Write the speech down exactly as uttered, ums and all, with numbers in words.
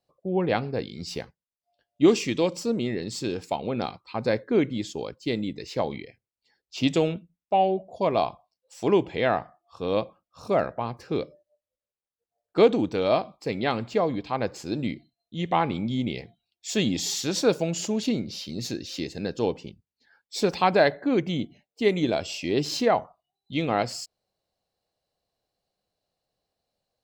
郭良的影响。有许多知名人士访问了他在各地所建立的校园，其中包括了福禄培尔和赫尔巴特。格笃德怎样教育他的子女一八零一年是以十四封书信形式写成的作品，是他在各地建立了学校，因而